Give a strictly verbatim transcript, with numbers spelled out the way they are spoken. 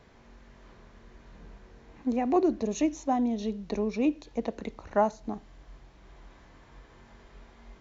я буду дружить с вами жить дружить это прекрасно